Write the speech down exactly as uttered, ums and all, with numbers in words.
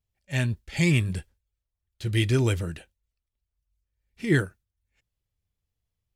and pained to be delivered. Here,